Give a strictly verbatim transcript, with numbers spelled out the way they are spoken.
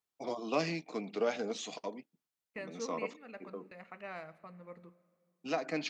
والله كنت رايح لناس صحابي، كان ناس شغل يعني أعرفهم والّا كده و كنت حاجة fun برضه؟ لأ كان